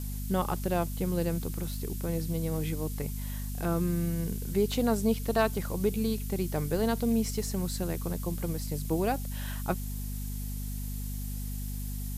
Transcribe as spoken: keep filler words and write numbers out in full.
No a teda těm lidem to prostě úplně změnilo životy. Um, většina z nich teda těch obydlí, který tam byli na tom místě, se museli jako nekompromisně zbourat a